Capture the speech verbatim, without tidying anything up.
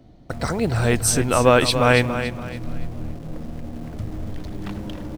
Vergangenheit sind, aber ich meine...